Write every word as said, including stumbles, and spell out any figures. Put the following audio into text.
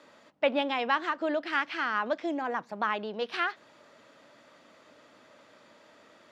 เป็นยังไงบ้างคะคุณลูกค้าขาเมื่อคืนนอนหลับสบายดีไหมคะ